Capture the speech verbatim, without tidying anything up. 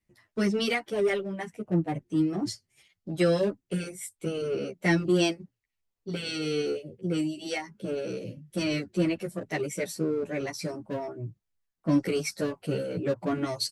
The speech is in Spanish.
Pues mira que hay algunas que compartimos. Yo, este, también le, le diría que, que tiene que fortalecer su relación con, con Cristo, que lo conozca